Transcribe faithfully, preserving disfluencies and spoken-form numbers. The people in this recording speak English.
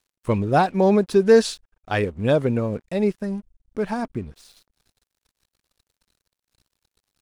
From that moment to this, I have never known anything but happiness.